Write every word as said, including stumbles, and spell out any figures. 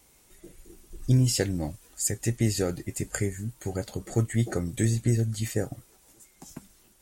Initialement, cet épisode était prévu pour être produit comme deux épisodes différents.